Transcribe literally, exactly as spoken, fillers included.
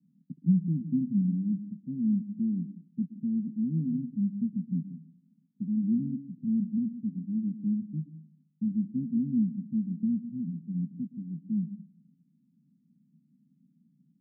Ancient gentleman relates the following story, which shows Leo Lincoln's circumstances, his unwillingness to charge much for his legal services, and his great longing to save his young partner from the clutches of drink.